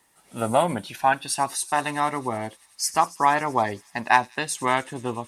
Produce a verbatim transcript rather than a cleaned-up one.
The moment you find yourself spelling out a word, stop right away and add this word to the